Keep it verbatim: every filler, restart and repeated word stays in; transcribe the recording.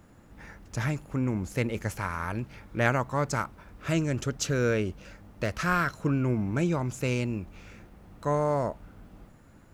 จะให้คุณหนุ่มเซ็นเอกสารแล้วเราก็จะให้เงินชดเชยแต่ถ้าคุณหนุ่มไม่ยอมเซ็นก็